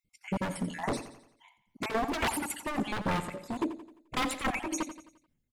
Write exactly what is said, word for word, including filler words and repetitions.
criança de idade, de uma das que eu vi mais aqui, praticamente